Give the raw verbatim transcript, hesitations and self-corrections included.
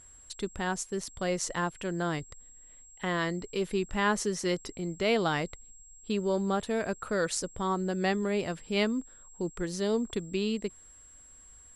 to pass this place after night, and if he passes it in daylight, he will mutter a curse upon the memory of him who presumed to be the